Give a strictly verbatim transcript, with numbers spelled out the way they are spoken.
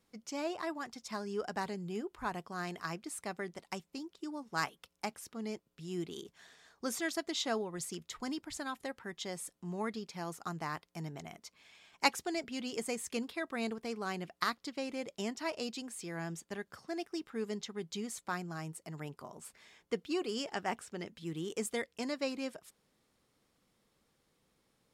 Today, I want to tell you about a new product line I've discovered that I think you will like, Exponent Beauty. Listeners of the show will receive twenty percent off their purchase. More details on that in a minute. Exponent Beauty is a skincare brand with a line of activated anti-aging serums that are clinically proven to reduce fine lines and wrinkles. The beauty of Exponent Beauty is their innovative